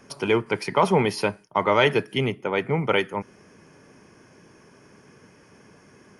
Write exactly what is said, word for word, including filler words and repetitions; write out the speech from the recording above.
aastal jõutakse kasumisse, aga väidet kinnitavaid numbreid on